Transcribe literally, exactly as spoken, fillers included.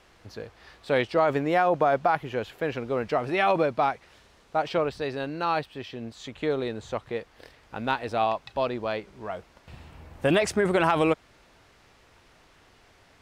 So he's driving the elbow back, he's just finished on the gun and drives the elbow back. That shoulder stays in a nice position, securely in the socket, and that is our body weight row. The next move we're going to have a look